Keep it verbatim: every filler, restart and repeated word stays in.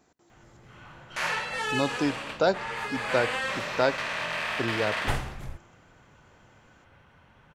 Но ты так и так и так приятна.